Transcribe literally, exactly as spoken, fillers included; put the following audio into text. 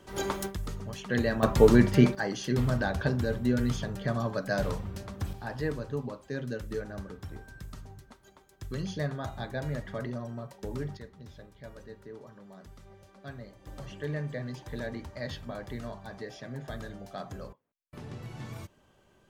ઓસ્ટ્રેલિયામાં કોવિડથી આઈસીયુમાં દાખલ દર્દીઓની સંખ્યામાં વધારો. આજે વધુ બોતેર દર્દીઓના મૃત્યુ. ક્વીન્સલેન્ડમાં આગામી અઠવાડિયાઓમાં કોવિડ ચેપની સંખ્યા વધે તેવું અનુમાન. અને ઓસ્ટ્રેલિયન ટેનિસ ખેલાડી એશ બાર્ટીનો આજે સેમીફાઇનલ મુકાબલો.